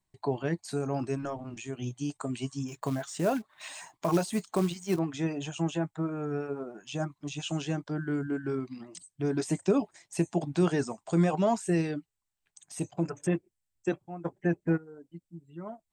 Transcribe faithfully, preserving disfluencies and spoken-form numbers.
correct selon des normes juridiques, comme j'ai dit, et commerciales. Par la suite, comme j'ai dit, donc j'ai j'ai changé un peu, heu, j'ai un j'ai changé un peu le le le, mmh, le le secteur. C'est pour deux raisons. Premièrement, c'est c'est prendre cette c'est prendre cette, heu, décision